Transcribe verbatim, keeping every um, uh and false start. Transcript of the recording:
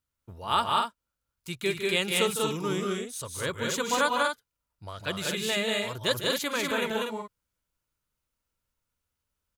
वा, ticket cancel करूनय सगळे पयशे परत? म्हाका दिशिल्लें अर्देच पयशे मेळटले म्हूण.